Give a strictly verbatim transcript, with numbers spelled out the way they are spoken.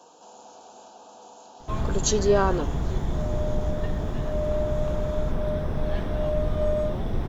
включи диана